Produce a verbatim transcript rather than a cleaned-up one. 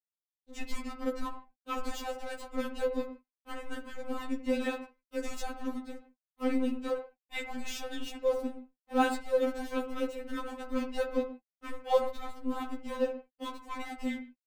जगन्नाथ अर्थशास्त्राची प्राध्यापक आणि नंतर महाविद्यालयात अधिछात्र होते आणि नंतर एकोणीसशे ऐंशी पासून राजकीय अर्थशास्त्राचे प्रमुख प्राध्यापक आणि ऑर्थॉस महाविद्यालय ऑक्सफर्ड येथे